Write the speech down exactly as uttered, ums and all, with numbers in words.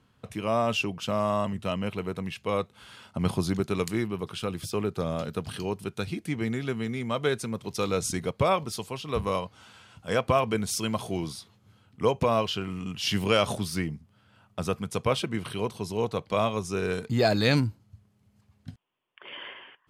עתירה שהוגשה מטעמך לבית המשפט המחוזי בתל אביב, בבקשה לפסול את, ה, את הבחירות, ותהיתי ביני לביני, מה בעצם את רוצה להשיג? הפער בסופו של דבר היה פער בין עשרים אחוז, לא פער של שברי אחוזים. אז את מצפה שבבחירות חוזרות הפער הזה... ייעלם?